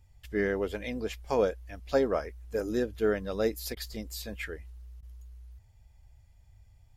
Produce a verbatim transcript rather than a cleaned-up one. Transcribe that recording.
Shakespeare was an English poet and playwright that lived during the late sixteenth century.